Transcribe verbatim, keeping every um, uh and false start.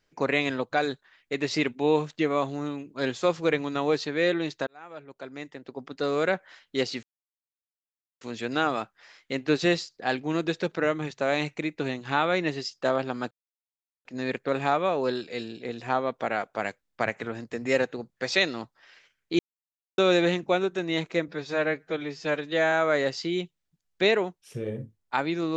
corrían en local. Es decir, vos llevabas un, el software en una U S B, lo instalabas localmente en tu computadora y así funcionaba. Entonces, algunos de estos programas estaban escritos en Java y necesitabas la máquina virtual Java o el, el, el Java para, para, para que los entendiera tu P C, ¿no? Y de vez en cuando tenías que empezar a actualizar Java y así, pero sí. Ha habido